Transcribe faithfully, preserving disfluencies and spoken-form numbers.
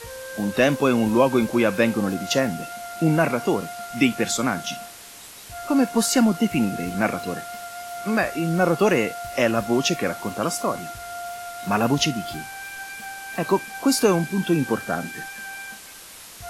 Un tempo e un luogo in cui avvengono le vicende, un narratore, dei personaggi. Come possiamo definire il narratore? Beh, il narratore è la voce che racconta la storia. Ma la voce di chi? Ecco, questo è un punto importante.